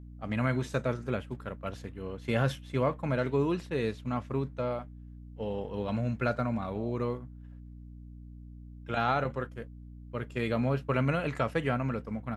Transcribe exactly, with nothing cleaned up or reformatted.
A mí no me gusta tanto el azúcar, parce. Yo, si, es, si voy a comer algo dulce, es una fruta o, o digamos un plátano maduro. Claro, porque, porque digamos, por lo menos el café yo ya no me lo tomo con